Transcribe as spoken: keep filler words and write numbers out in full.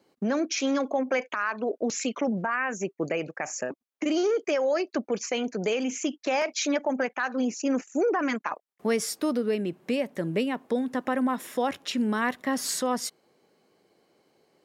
não tinham completado o ciclo básico da educação. trinta e oito por cento deles sequer tinha completado o ensino fundamental. O estudo do M P também aponta para uma forte marca sócio